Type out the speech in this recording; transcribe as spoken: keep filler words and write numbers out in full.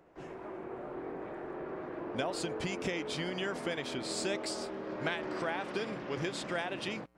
Nelson Piquet Junior finishes sixth. Matt Crafton with his strategy